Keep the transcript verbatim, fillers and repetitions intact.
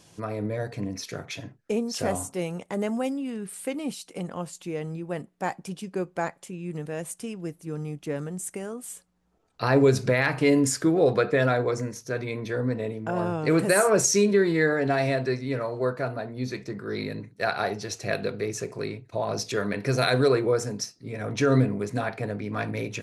my American instruction. Interesting. So, and then when you finished in Austria and you went back, did you go back to university with your new German skills? I was back in school, but then I wasn't studying German anymore. Oh, it was that was senior year, and I had to, you know, work on my music degree, and I just had to basically pause German because I really wasn't, you know, German was not going to be my major.